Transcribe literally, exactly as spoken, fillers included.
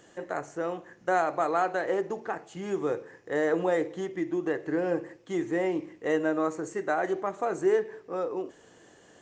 apresentação da balada educativa, é, uma equipe do Detran que vem é, na nossa cidade para fazer uh, um